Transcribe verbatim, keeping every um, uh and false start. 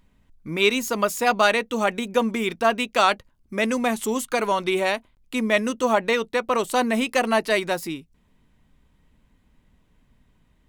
ਮੇਰੀ ਸਮੱਸਿਆ ਬਾਰੇ ਤੁਹਾਡੀ ਗੰਭੀਰਤਾ ਦੀ ਘਾਟ ਮੈਨੂੰ ਮਹਿਸੂਸ ਕਰਵਾਉਂਦੀ ਹੈ ਕਿ ਮੈਨੂੰ ਤੁਹਾਡੇ ਉੱਤੇ ਭਰੋਸਾ ਨਹੀਂ ਕਰਨਾ ਚਾਹੀਦਾ ਸੀ।